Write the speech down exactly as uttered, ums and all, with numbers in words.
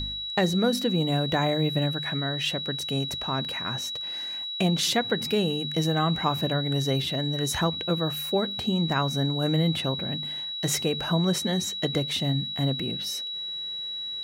As most of you know, Diary of an Overcomer is Shepherd's Gate's podcast. And Shepherd's Gate is a nonprofit organization that has helped over fourteen thousand women and children escape homelessness, addiction, and abuse.